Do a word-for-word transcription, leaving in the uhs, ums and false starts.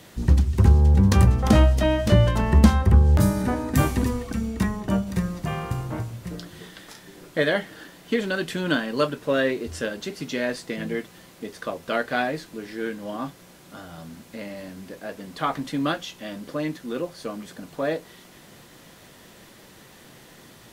Hey there, here's another tune I love to play. It's a Gypsy Jazz standard. It's called Dark Eyes, Le Jeu Noir. Um, and I've been talking too much and playing too little, so I'm just going to play it.